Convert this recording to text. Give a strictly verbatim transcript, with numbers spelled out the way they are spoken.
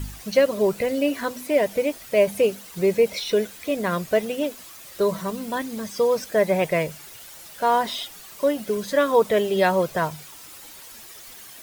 जब होटल ने हमसे अतिरिक्त पैसे विविध शुल्क के नाम पर लिए तो हम मन मसोस कर रह गए। काश कोई दूसरा होटल लिया होता।